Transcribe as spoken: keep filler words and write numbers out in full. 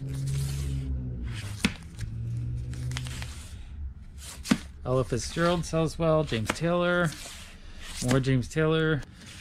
Ella Fitzgerald sells well. James Taylor. More James Taylor.